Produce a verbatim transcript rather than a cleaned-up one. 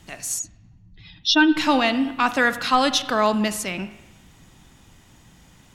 this. Sean Cohen, author of College Girl Missing,